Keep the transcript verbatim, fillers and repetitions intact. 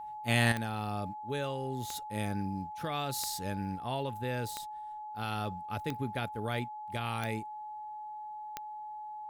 and uh, wills and trusts and all of this. Uh, I think we've got the right guy.